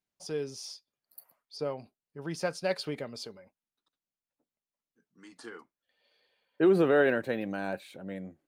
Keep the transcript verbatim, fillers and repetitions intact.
is. So it resets next week, I'm assuming. Me too. It was a very entertaining match. I mean,